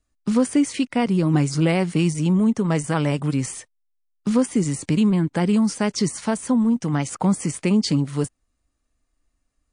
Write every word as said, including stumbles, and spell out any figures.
Vocês ficariam mais leves e muito mais alegres. Vocês experimentariam satisfação muito mais consistente em vocês.